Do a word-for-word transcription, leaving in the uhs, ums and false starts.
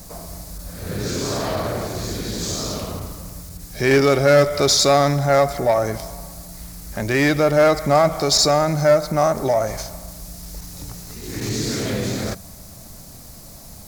He that hath the Son hath life, and he that hath not the Son hath not life.